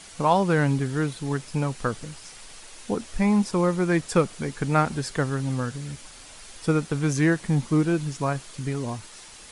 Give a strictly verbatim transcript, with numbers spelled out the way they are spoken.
but all their endeavours were to no purpose. What pains soever they took, they could not discover the murderer, so that the vizier concluded his life to be lost.